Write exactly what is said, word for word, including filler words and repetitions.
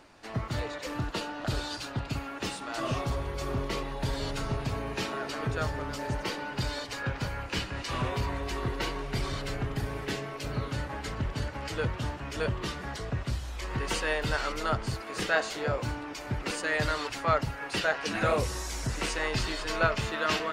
Look, look. They're saying that I'm nuts, pistachio. I'm saying I'm a fuck, I'm stacking dope. She's saying she's in love, she don't want